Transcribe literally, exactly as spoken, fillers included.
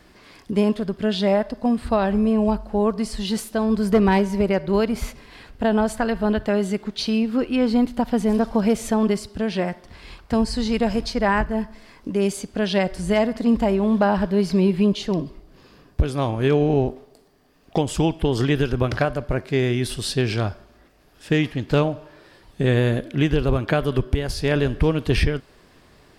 dentro do projeto, conforme um acordo e sugestão dos demais vereadores, para nós estar levando até o Executivo e a gente está fazendo a correção desse projeto. Então, sugiro a retirada desse projeto zero trinta e um barra dois mil e vinte e um. Pois não, eu consulto os líderes de bancada para que isso seja feito, então. É, líder da bancada do P S L, Antônio Teixeira.